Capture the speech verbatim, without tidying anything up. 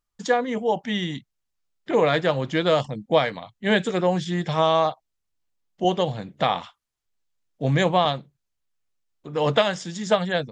加密货币对我来讲，我觉得很怪嘛，因为这个东西它波动很大，我没有办法。我当然实际上现在怎